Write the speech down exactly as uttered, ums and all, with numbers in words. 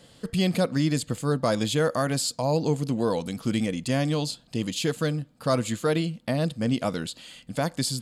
European cut reed is preferred by légère artists all over the world, including Eddie Daniels, David Schifrin, Corrado Giuffretti, and many others. In fact, this is